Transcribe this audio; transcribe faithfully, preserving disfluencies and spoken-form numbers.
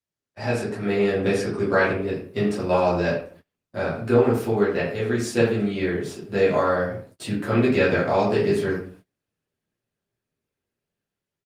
has a command basically writing it into law that uh, going forward that every seven years they are to come together, all the Israel